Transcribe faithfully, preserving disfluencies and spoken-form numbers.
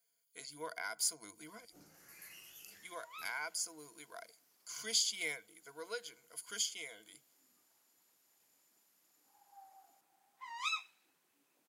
is you are absolutely right. You are absolutely right. Christianity, the religion of Christianity,